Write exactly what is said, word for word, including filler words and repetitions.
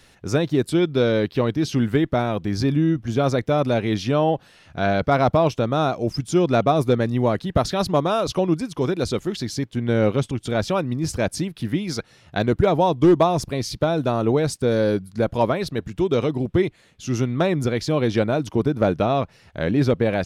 inquiétudes euh, qui ont été soulevées par des élus, plusieurs acteurs de la région euh, par rapport justement au futur de la base de Maniwaki. Parce qu'en ce moment, ce qu'on nous dit du côté de la SOFUC, c'est que c'est une restructuration administrative qui vise à ne plus avoir deux bases principales dans l'ouest euh, de la province, mais plutôt de regrouper sous une même direction régionale du côté de Val-d'Or euh, les opérations